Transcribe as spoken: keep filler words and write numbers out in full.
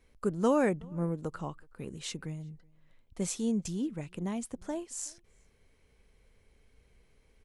"Good Lord," murmured Lecoq, greatly chagrined. "Does he indeed recognize the place?"